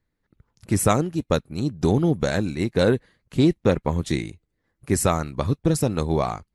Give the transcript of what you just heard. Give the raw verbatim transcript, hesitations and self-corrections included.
किसान की पत्नी दोनों बैल लेकर खेत पर पहुंची। किसान बहुत प्रसन्न हुआ।